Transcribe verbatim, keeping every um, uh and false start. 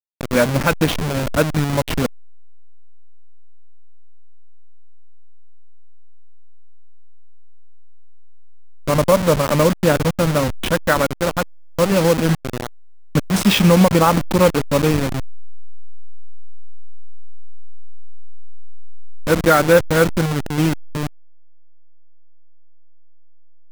يعني محدش قدم الماتش ده. انا برضه انا انا قلت يعني مثلا لو بشجع بعد كده حد ايطاليا هو الانتر، ما تنسيش ان هم بيلعبوا الكره الايطاليه دي. ارجع دافع ارسم الفلوس.